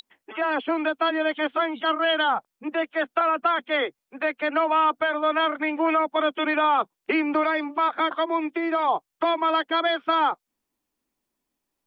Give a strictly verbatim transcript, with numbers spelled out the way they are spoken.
Ya es un detalle de que está en carrera, de que está al ataque, de que no va a perdonar ninguna oportunidad. Indurain baja como un tiro, toma la cabeza.